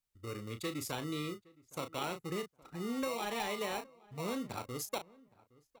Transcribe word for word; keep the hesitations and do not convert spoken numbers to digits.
गर्मेच्या दिसांनी सकाळ फुडें थंड वारें आयल्यार मन धादोसता.